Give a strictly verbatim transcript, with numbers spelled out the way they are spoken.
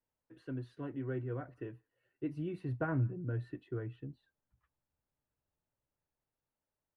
gypsum is slightly radioactive, its use is banned in most situations.